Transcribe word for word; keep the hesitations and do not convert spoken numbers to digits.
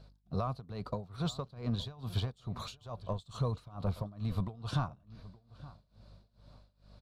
Later bleek overigens dat hij in dezelfde verzetsgroep zat als de grootvader van mijn lieve blonde Gale.